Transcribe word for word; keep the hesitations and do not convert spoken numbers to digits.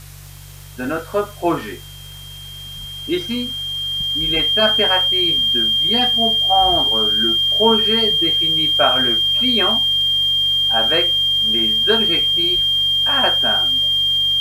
de notre projet. Ici, il est impératif de bien comprendre le projet défini par le client avec les objectifs à atteindre.